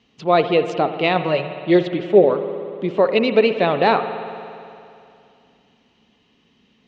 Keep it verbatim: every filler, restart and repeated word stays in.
That's why he had stopped gambling years before, before anybody found out.